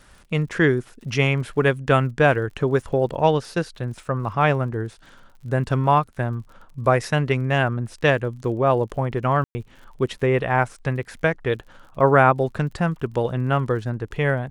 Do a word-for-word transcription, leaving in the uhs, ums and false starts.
In truth, James would have done better to withhold all assistance from the Highlanders than to mock them by sending them, instead of the well-appointed army which they had asked and expected, a rabble contemptible in numbers and appearance.